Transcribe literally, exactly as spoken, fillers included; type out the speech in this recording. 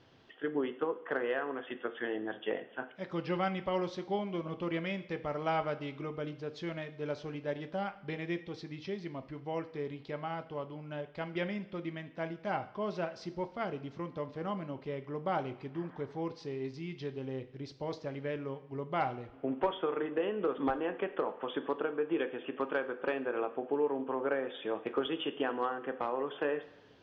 distribuito crea una situazione di emergenza. Ecco, Giovanni Paolo secondo notoriamente parlava di globalizzazione della solidarietà, Benedetto sedicesimo ha più volte richiamato ad un cambiamento di mentalità. Cosa si può fare di fronte a un fenomeno che è globale e che dunque forse esige delle risposte a livello globale? Un po' sorridendo, ma neanche troppo, si potrebbe dire che si potrebbe prendere la Populorum Progressio, e così citiamo anche Paolo sesto,